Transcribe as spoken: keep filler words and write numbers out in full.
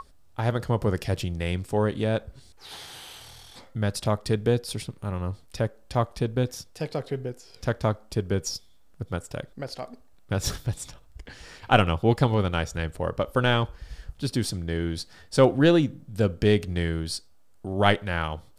I haven't come up with a catchy name for it yet. Mets Talk Tidbits or something. I don't know. Tech Talk Tidbits. Tech Talk Tidbits. Tech Talk Tidbits with Mets Tech. Mets Talk. Mets, Mets Talk. I don't know. We'll come up with a nice name for it. But for now, just do some news. So really the big news right now